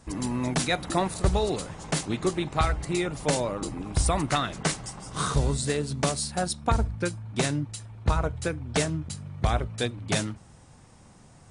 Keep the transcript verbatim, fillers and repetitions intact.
Mm, get comfortable. We could be parked here for some time. Jose's bus has parked again, parked again, parked again.